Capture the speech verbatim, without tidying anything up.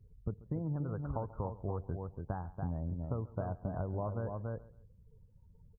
But seeing him as a cultural force is fascinating, so fascinating. I love it.